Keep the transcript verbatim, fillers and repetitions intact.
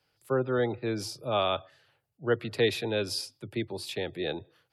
furthering his uh, reputation as the people's champion.